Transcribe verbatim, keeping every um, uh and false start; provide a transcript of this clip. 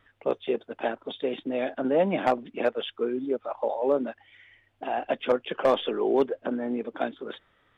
plus you have the petrol station there, and then you have you have a school, you have a hall, and a, uh, a church across the road, and then you have a council